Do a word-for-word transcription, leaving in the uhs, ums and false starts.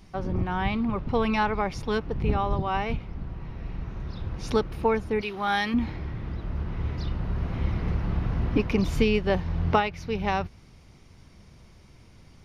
two thousand nine. We're pulling out of our slip at the Alawai. Slip four thirty-one. You can see the bikes we have.